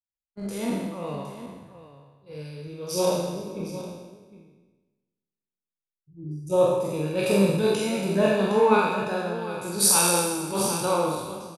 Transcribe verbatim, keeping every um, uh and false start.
آه، آآ بيبقى ضابط ال بالضبط كده، لكن الback end ده اللي هو أنت لمّا تدوس على الbutton ده أو الزرار